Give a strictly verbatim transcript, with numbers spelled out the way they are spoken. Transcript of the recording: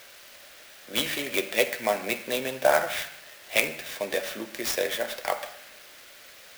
Wie viel Gepäck man mitnehmen darf, hängt von der Fluggesellschaft ab.